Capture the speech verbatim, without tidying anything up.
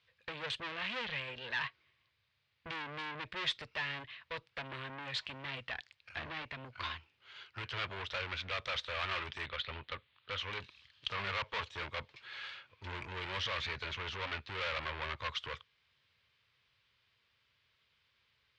jos me ollaan hereillä, niin, niin me pystytään ottamaan myöskin näitä, näitä mukaan. Nyt me puhutaan ilmeisesti datasta ja analytiikasta, mutta tässä oli tällainen raportti, jonka luin, luin osaa siitä, niin se oli Suomen työelämä vuonna kaksituhatta.